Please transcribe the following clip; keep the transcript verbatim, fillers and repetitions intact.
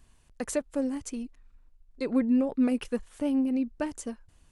Except for Letty, it would not make the thing any better.